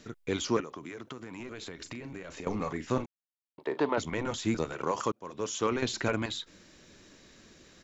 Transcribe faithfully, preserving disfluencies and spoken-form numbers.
el suelo cubierto de nieve se extiende hacia un horizonte de más menos ido de rojo por dos soles carmes.